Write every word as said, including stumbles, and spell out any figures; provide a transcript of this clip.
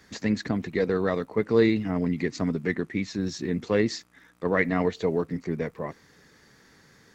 things come together rather quickly uh, when you get some of the bigger pieces in place. But right now we're still working through that process.